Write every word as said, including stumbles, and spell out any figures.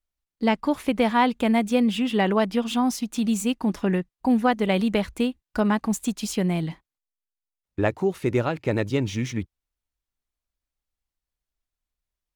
La Cour fédérale canadienne juge la loi d'urgence utilisée contre le « convoi de la liberté » comme inconstitutionnelle. La Cour fédérale canadienne juge l'utilisation